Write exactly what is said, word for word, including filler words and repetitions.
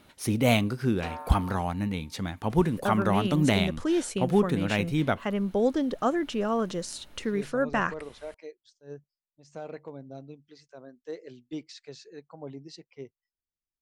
สีแดงก็คืออะไรความร้อนนั่นเองใช่ไหมพอพูดถึงความร้อนต้องแดงพอพูดถึงอะไรที่แบบ had emboldened other geologists to refer back me está recomendando implícitamente el V I X que es como el índice que